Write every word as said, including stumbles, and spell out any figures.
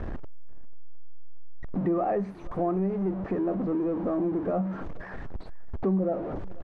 device phone में ही खेलना पसंद करता हूँ, बिकॉज तुम